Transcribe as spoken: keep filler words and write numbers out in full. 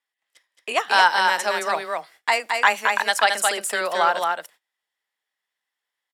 Yeah, yeah, uh, and that's, uh, how, and we that's how we roll. I, I, I think, and that's why I can sleep through a lot of, a lot of